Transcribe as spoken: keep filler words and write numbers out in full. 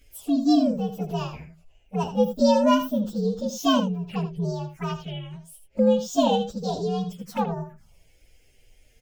To you, little dove, let this be a lesson to you to shun the company of flatterers, who are sure to get you into trouble.